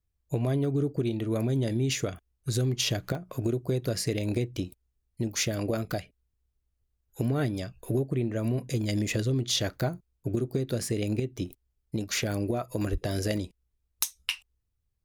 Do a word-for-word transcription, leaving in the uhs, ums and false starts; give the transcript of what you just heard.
Omwanya ogurikurindirwamu enyamaishwa z'omu kishaka ogurikwetwa Serengeti nigushangwa nkahe? Omwanya ogw'okurindiramu enyamaishwa z'omu kishaka ogurikwetwa Serengeti nigushangwa omuri Tanzania.